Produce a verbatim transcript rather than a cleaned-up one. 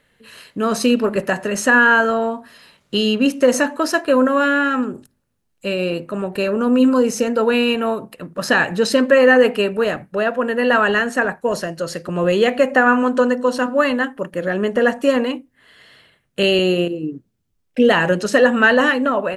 No, sí, porque está estresado. Y viste, esas cosas que uno va, eh, como que uno mismo diciendo, bueno, que- o sea, yo siempre era de que voy a, voy a poner en la balanza las cosas. Entonces, como veía que estaba un montón de cosas buenas, porque realmente las tiene, eh, claro, entonces las malas, ay, no, bueno.